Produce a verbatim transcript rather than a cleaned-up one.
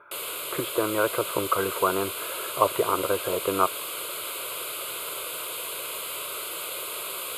Küste Amerikas von Kalifornien auf die andere Seite nach